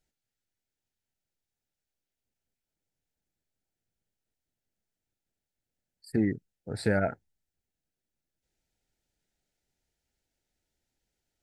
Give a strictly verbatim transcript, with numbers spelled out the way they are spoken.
Sí, o sea,